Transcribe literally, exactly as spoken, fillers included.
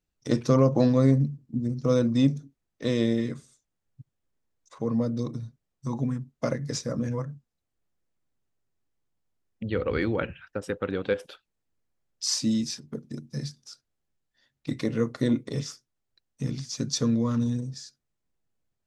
Esto lo pongo en- dentro del div eh, format do- document para que sea mejor. Yo lo veo igual, hasta se perdió texto. Sí, se perdió el texto. Que creo que el, es, el section one es.